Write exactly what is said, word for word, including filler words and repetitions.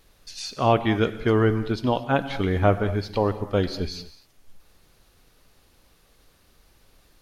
argue that Purim does not actually have a historical basis.